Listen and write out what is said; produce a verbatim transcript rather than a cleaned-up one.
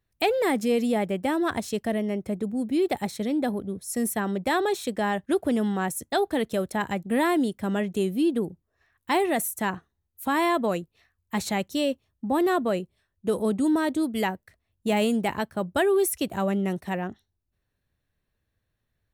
‘Yan Najeriya da dama a shekarar nan ta dubu biyu da ashirin da hudu sun samu damar shiga rukunin masu ɗaukar kyauta a Grammy kamar Davido, Ayra Starr, Fireboy, Asake, Burna Boy da Odumadu Black, yayin da aka bar Wizkid a wannan karon.